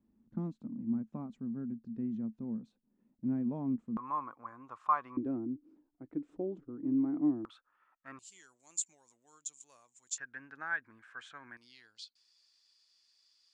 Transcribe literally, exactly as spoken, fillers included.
Constantly, my thoughts reverted to Dejah Thoris, and I longed for the moment when, the fighting done, I could fold her in my arms and hear once more the words of love which had been denied me for so many years.